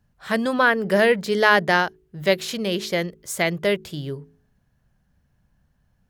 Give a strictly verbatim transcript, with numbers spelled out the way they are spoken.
ꯍꯅꯨꯃꯥꯟꯒꯔ ꯖꯤꯂꯥꯗ vaccination centre ꯊꯤꯌꯨ꯫